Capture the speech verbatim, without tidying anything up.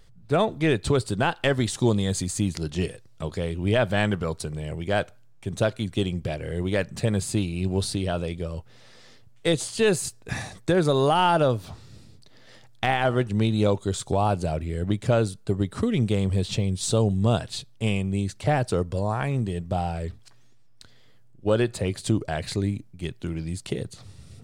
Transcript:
don't get it twisted. Not every school in the S E C is legit, okay? We have Vanderbilt in there. We got Kentucky's getting better. We got Tennessee. We'll see how they go. It's just there's a lot of average, mediocre squads out here because the recruiting game has changed so much, and these cats are blinded by what it takes to actually get through to these kids.